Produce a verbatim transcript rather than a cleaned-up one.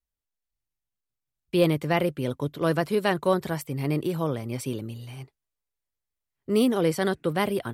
Pienet väripilkut loivat hyvän kontrastin hänen iholleen ja silmilleen. Niin oli sanottu värian,